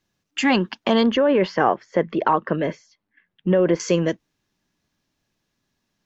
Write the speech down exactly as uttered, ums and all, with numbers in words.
"Drink and enjoy yourself," said the alchemist, noticing that